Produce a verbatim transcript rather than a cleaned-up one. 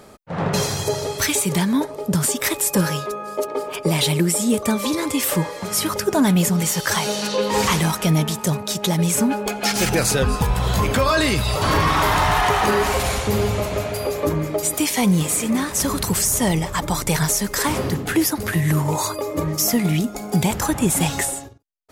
Précédemment dans Secret Story. La jalousie est un vilain défaut, surtout dans la maison des secrets. Alors qu'un habitant quitte la maison... Cette personne est Coralie. Stéphanie et Sénat se retrouvent seuls à porter un secret de plus en plus lourd. Celui d'être des ex.